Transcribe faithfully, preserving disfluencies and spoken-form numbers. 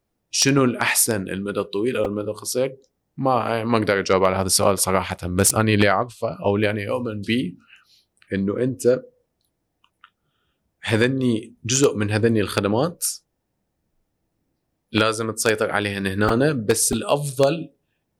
شنو الأحسن المدى الطويل أو المدى القصير؟ ما ما أقدر أجاوب على هذا السؤال صراحة، بس أنا اللي أعرفه أو اللي أنا أؤمن به إنه أنت هذني جزء من هذني الخدمات لازم تسيطر عليها هنا، بس الأفضل